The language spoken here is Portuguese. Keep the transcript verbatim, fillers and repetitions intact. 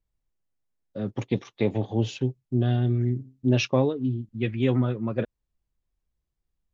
Uh, porquê? Porque teve o russo na, na escola e, e havia uma, uma